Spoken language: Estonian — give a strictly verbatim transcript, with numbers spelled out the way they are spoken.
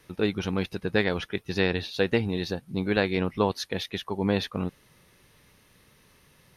õigusemõistjate tegevust kritiseeris, sai tehnilise ning ülekiinud loots käskis kogu meeskonnal